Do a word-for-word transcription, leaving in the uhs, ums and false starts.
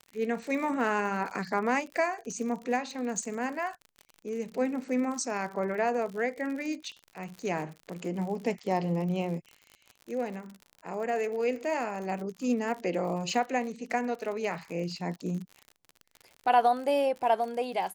Y nos fuimos a, a Jamaica, hicimos playa una semana y después nos fuimos a Colorado, a Breckenridge, a esquiar, porque nos gusta esquiar en la nieve. Y bueno, ahora de vuelta a la rutina, pero ya planificando otro viaje, Jackie. ¿Para dónde, para dónde irás?